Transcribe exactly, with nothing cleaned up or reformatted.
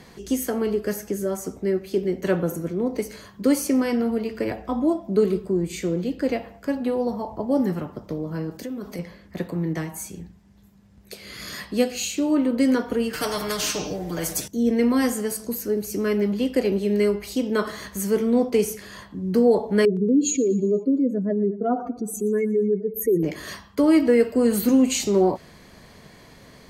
який саме лікарський засіб необхідний, треба звернутися до сімейного лікаря або до лікуючого лікаря, кардіолога або невропатолога і отримати рекомендації. Якщо людина приїхала в нашу область і не має зв'язку з своїм сімейним лікарем, їм необхідно звернутися до найближчої амбулаторії загальної практики сімейної медицини, той, до якої зручно